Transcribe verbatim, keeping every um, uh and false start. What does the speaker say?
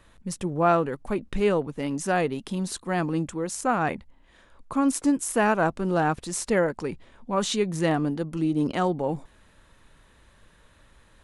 Mister Wilder, quite pale with anxiety, came scrambling to her side. Constance sat up and laughed hysterically while she examined a bleeding elbow.